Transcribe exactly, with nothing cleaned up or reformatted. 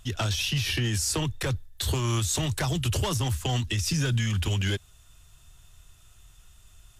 À Chiché, cent quatre, cent quarante-trois enfants et six adultes ont dû être